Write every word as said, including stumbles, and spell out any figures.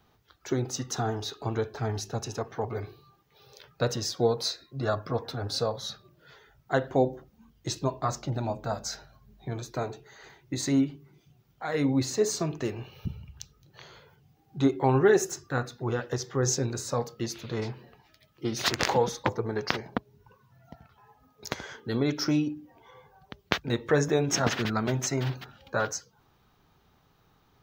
twenty times, one hundred times, that is a problem. That is what they have brought to themselves. I P O P is not asking them of that. You understand? You see, I will say something. The unrest that we are experiencing in the Southeast today is because of the military. The military, the president has been lamenting that